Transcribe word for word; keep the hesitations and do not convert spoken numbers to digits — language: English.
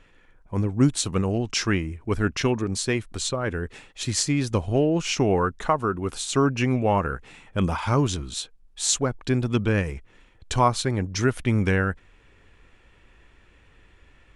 On the roots of an old tree, with her children safe beside her, she sees the whole shore covered with surging water, and the houses swept into the bay, tossing and drifting there.